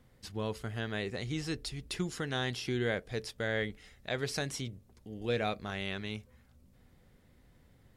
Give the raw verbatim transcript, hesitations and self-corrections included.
as well for him. I, he's a two, two for nine shooter at Pittsburgh ever since he lit up Miami.